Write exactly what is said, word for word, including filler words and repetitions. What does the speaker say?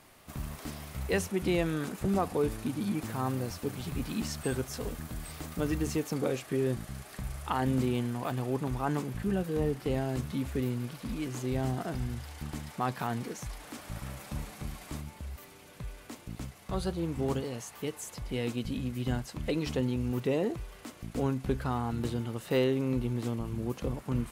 Erst mit dem fünfer Golf G T I kam das wirkliche G T I-Spirit zurück. Man sieht es hier zum Beispiel an, den, an der roten Umrandung im Kühlergrill, der die für den G T I sehr ähm, markant ist. Außerdem wurde erst jetzt der G T I wieder zum eigenständigen Modell und bekam besondere Felgen, den besonderen Motor und